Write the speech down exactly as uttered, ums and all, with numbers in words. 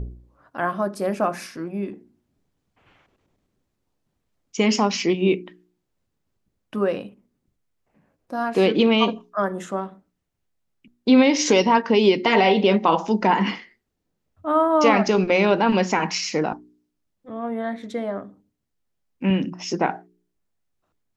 然后减少食欲。减少食欲。对，但对，是因为啊，你说因为水它可以带来一点饱腹感，这样哦就没有那么想吃了。哦，原来是这样。嗯，是的。